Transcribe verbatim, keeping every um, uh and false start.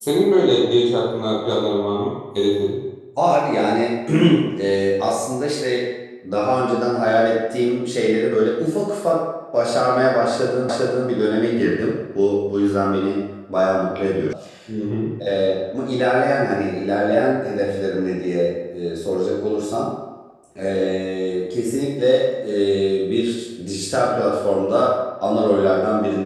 Senin böyle gelecek hakkında planların var mı? Hedeflerin? Var yani e, aslında işte daha önceden hayal ettiğim şeyleri böyle ufak ufak başarmaya başladığım, başladığım bir döneme girdim. Bu bu yüzden beni bayağı mutlu ediyor. Hı hı. E, bu ilerleyen hani ilerleyen hedeflerim ne diye e, soracak olursam e, kesinlikle e, bir dijital platformda ana rollerden birinde